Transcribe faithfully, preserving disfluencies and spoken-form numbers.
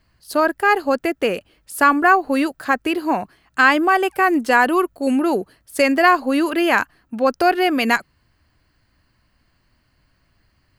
ᱥᱚᱨᱠᱟᱨ ᱦᱚᱛᱮᱛᱮ ᱥᱟᱢᱲᱟᱣ ᱦᱩᱭᱩᱜ ᱠᱷᱟᱹᱛᱤᱨ ᱦᱚᱸ ᱟᱭᱢᱟ ᱞᱮᱠᱟᱱ ᱡᱟᱹᱨᱩᱲ ᱠᱩᱢᱲᱩ ᱥᱮᱸᱫᱽᱨᱟ ᱦᱩᱭᱩᱜ ᱨᱮᱭᱟᱜ ᱵᱚᱛᱚᱨ ᱨᱮ ᱢᱮᱱᱟᱜ